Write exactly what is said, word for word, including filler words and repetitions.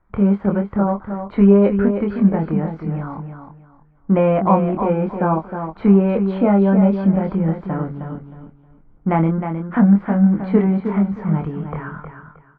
대에서부터 주의 붙드신 바 되었으며 내 어미 대에서 주의 취하여 내신 바 되었사오니 나는 항상 주를 찬송하리이다.